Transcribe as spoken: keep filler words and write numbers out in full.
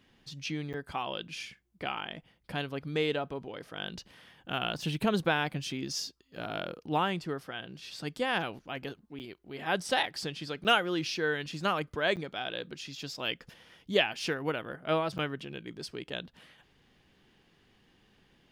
junior college guy, kind of like made up a boyfriend. Uh, so she comes back and she's uh, lying to her friend. She's like, yeah, I guess we, we had sex. And she's like, not really sure. And she's not like bragging about it, but she's just like, yeah, sure, whatever. I lost my virginity this weekend.